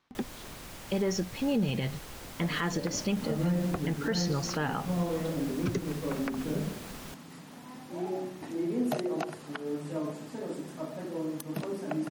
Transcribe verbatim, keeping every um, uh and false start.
It is opinionated and has a distinctive and personal style.